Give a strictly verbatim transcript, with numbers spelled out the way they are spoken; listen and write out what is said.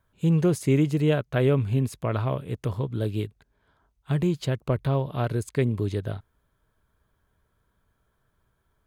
ᱤᱧ ᱫᱚ ᱥᱤᱨᱤᱡᱽ ᱨᱮᱭᱟᱜ ᱛᱟᱭᱚᱢ ᱦᱤᱸᱥ ᱯᱟᱲᱦᱟᱣ ᱮᱛᱚᱦᱚᱵ ᱞᱟᱹᱜᱤᱫ ᱟᱹᱰᱤ ᱪᱷᱟᱴᱯᱟᱴᱟᱣ ᱟᱨ ᱨᱟᱹᱥᱠᱟᱹᱧ ᱵᱩᱡᱷ ᱮᱫᱟ ᱾